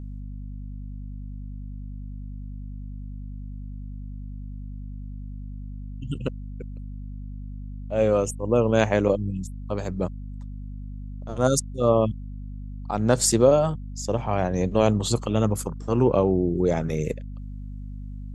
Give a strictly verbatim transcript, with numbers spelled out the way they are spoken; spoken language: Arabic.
ايوه يا اسطى، والله اغنيه حلوه قوي يا اسطى، انا بحبها. انا يا اسطى عن نفسي بقى الصراحه، يعني نوع الموسيقى اللي انا بفضله او يعني